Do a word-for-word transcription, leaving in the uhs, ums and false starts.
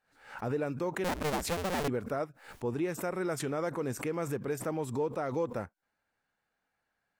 Adelantó que la protección para la libertad podría estar relacionada con esquemas de préstamos gota a gota.